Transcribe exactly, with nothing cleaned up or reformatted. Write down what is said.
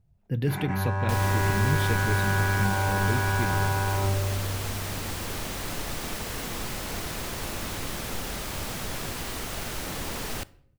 The district supplies food to new settlers in Kashmir for a brief period.